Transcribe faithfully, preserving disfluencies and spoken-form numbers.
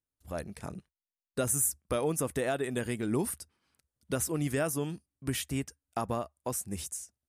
breiten kann. Das ist bei uns auf der Erde in der Regel Luft. Das Universum besteht aber aus nichts.